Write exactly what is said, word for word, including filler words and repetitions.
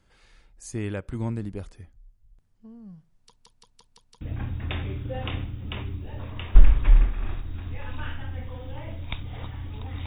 C'est la plus grande des libertés. Mmh.